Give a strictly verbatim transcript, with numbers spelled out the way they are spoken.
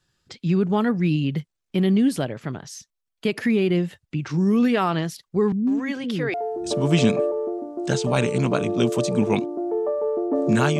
you would want to read in a newsletter from us. Get creative, be truly honest. We're really curious. Supervision. That's why there ain't nobody level forty group from. Now you